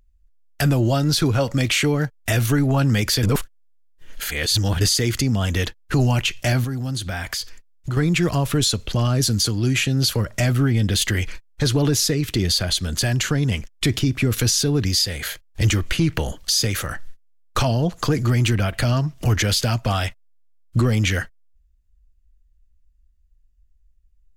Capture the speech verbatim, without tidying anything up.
And the ones who help make sure everyone makes it. More to safety-minded, who watch everyone's backs. Grainger offers supplies and solutions for every industry, as well as safety assessments and training to keep your facilities safe and your people safer. Call, click Grainger dot com, or just stop by. Grainger,